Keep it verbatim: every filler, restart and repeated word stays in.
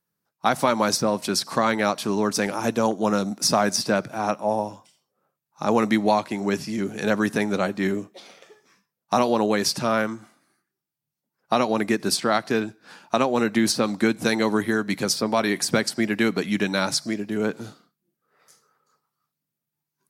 I find myself just crying out to the Lord saying, I don't want to sidestep at all. I want to be walking with you in everything that I do. I don't want to waste time. I don't want to get distracted. I don't want to do some good thing over here because somebody expects me to do it, but you didn't ask me to do it.